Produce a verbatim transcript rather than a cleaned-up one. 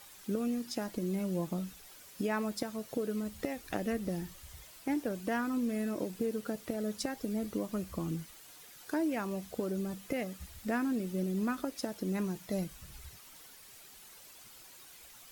lunyo catine woko. Yamo chako kodo matek adada. Ento dano meno obedo ka telo catine dwoko i kono. Ka yamo kodo matek, dano ni bene mako catine matek.